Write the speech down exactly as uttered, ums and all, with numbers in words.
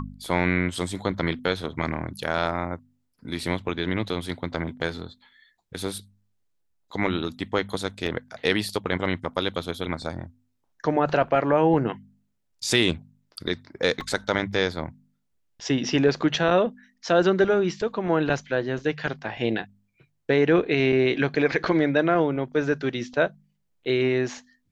Son, son cincuenta mil pesos, mano. Ya lo hicimos por diez minutos, son cincuenta mil pesos. Eso es como el tipo de cosa que he visto, por ejemplo, a mi papá le pasó eso el masaje. Como atraparlo a uno. Sí, e- e- exactamente eso. Sí, sí lo he escuchado. ¿Sabes dónde lo he visto? Como en las playas de Cartagena. Pero eh, lo que le recomiendan a uno, pues de turista, es